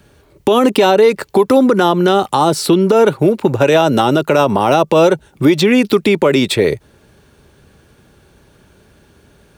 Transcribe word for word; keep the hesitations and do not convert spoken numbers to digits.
પણ ક્યારેક કુટુંબ નામના આ સુંદર હૂંફભર્યા નાનકડા માળા પર વીજળી તૂટી પડી છે.